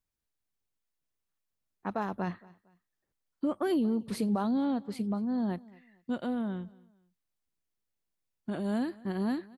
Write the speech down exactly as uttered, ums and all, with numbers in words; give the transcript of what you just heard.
Apa-apa? Heeh, iya, pusing banget, pusing banget. Heeh. Heeh, heeh.